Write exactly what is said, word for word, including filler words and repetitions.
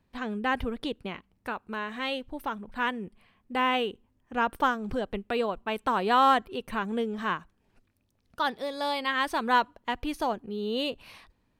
ทางด้านธุรกิจเนี่ยกลับมาให้ผู้ฟังทุกท่านได้รับฟังเผื่อเป็นประโยชน์ไปต่อยอดอีกครั้งหนึ่งค่ะก่อนอื่นเลยนะคะสำหรับเอพิโซดนี้